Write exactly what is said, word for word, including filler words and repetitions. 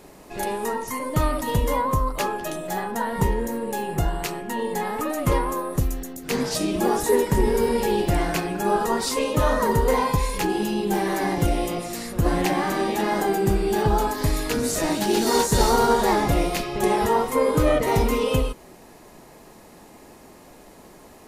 手をつなぎよ大きな丸い輪になるよ星をすくい団子星の上みんなで笑い合うようさぎの空で手を振る